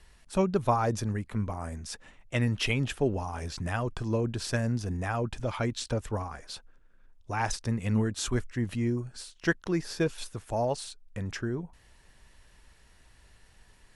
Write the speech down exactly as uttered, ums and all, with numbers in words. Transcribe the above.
So it divides and recombines, and in changeful wise now to low descends, and now to the heights doth rise. Last in inward swift review, strictly sifts the false and true.